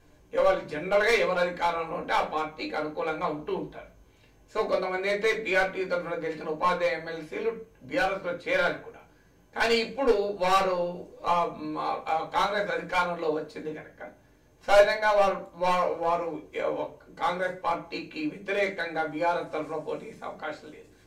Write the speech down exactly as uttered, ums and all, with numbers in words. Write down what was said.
వాళ్ళు జనరల్గా ఎవరు అధికారంలో ఉంటే ఆ పార్టీకి అనుకూలంగా ఉంటూ ఉంటారు. సో కొంతమంది అయితే బీఆర్టీ తరఫున గెలిచిన ఉపాధ్యాయ ఎమ్మెల్సీలు బీఆర్ఎస్లో చేరారు కూడా. కానీ ఇప్పుడు వారు కాంగ్రెస్ అధికారంలో వచ్చింది కనుక సహజంగా వారు వారు కాంగ్రెస్ పార్టీకి వ్యతిరేకంగా బీఆర్ఎస్ తరఫున పోటీ చేసే అవకాశం లేదు.